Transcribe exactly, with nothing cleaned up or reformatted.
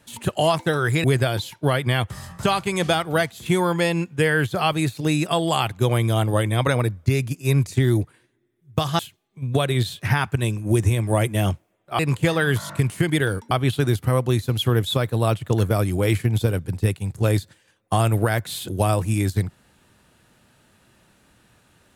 author with us right now, talking about Rex Heuermann. There's obviously a lot going on right now, but I want to dig into behind what is happening with him right now. In Killer's contributor, obviously there's probably some sort of psychological evaluations that have been taking place on Rex while he is in